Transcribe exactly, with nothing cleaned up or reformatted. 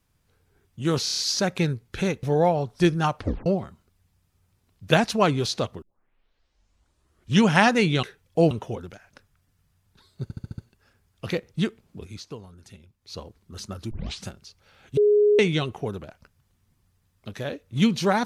Your second pick overall did not perform. That's why you're stuck with. You had a young old quarterback. Okay, you well, he's still on the team, so let's not do past tense. You had a young quarterback. Okay, you draft.